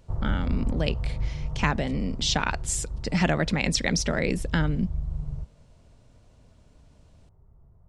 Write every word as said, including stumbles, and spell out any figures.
um, lake cabin shots. Head over to my Instagram stories. Um,